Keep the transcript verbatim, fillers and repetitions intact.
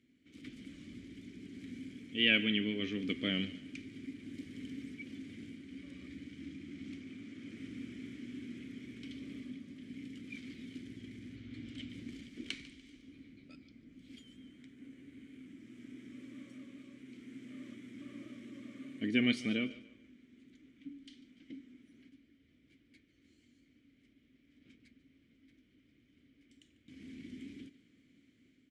Я его не вывожу в ДПМ. А где мой снаряд?